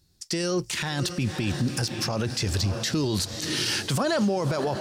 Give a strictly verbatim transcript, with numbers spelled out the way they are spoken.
still can't be beaten as productivity tools. To find out more about what